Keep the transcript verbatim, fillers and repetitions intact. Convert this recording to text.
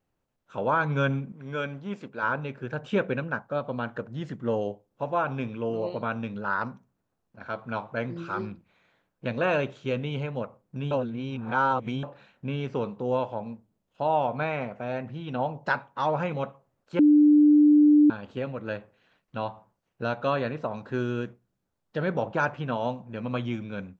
เขาว่าเงินเงินยี่สิบล้านเนี่ยคือถ้าเทียบเป็นน้ำหนักก็ประมาณเกือบยี่สิบโลเพราะว่าหนึ่งโลอืประมาณหนึ่งล้านนะครับนอกแบงค์พันมอย่างแรกเลยเคลียร์หนี้ให้หมดหนี้หนี้หน้ามีหนี้ส่วนตัวของพ่อแม่แฟนพี่น้องจัดเอาให้หมดเคลียร์อ่าเคลียร์หมดเลยเนาะแล้วก็อย่างที่สองคือจะไม่บอกญาติพี่น้องเดี๋ยวมันมายืมเงิน